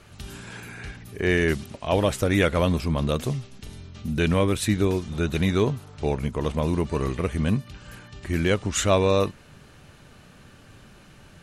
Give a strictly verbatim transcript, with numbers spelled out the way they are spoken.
Eh, ahora estaría acabando su mandato, de no haber sido detenido por Nicolás Maduro, por el régimen, que le acusaba